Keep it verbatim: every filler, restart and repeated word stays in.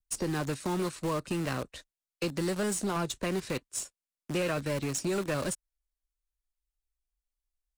It's another form of working out. It delivers large benefits. There are various yoga